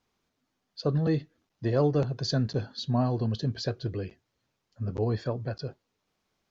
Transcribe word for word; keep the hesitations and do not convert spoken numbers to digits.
Suddenly, the elder at the center smiled almost imperceptibly, and the boy felt better.